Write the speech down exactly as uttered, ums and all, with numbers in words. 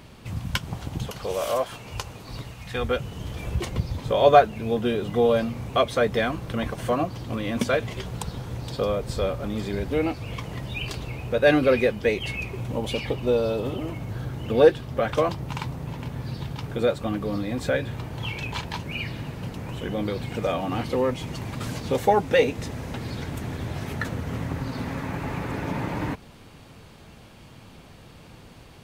So pull that off, seal bit. So all that we'll do is go in upside down to make a funnel on the inside. So that's uh, an easy way of doing it. But then we've got to get bait. Also put the, the lid back on, because that's going to go on the inside. So you won't be able to put that on afterwards. So for bait,